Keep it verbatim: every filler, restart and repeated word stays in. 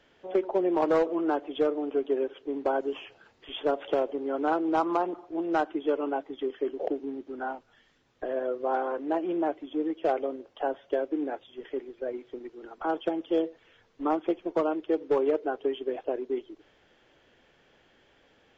فکر کنیم حالا اون نتیجه رو اونجا گرفتیم بعدش پیشرفت کردیم یا نه. نه من اون نتیجه رو نتیجه خیلی خوبی میدونم و نه این نتیجه رو که الان کسب کردیم نتیجه خیلی ضعیفی میدونم، هرچند که من فکر میکنم که باید نتایج بهتری بگیریم.